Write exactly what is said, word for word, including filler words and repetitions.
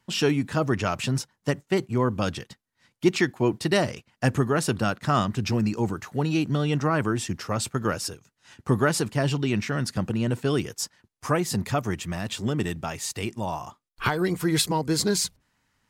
We'll show you coverage options that fit your budget. Get your quote today at Progressive dot com to join the over twenty-eight million drivers who trust Progressive. Progressive Casualty Insurance Company and Affiliates. Price and coverage match limited by state law. Hiring for your small business?